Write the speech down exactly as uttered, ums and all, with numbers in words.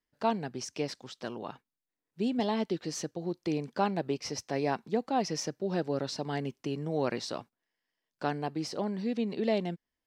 Kannabiskeskustelua. Viime lähetyksessä puhuttiin kannabiksesta ja jokaisessa puheenvuorossa mainittiin nuoriso. Kannabis on hyvin yleinen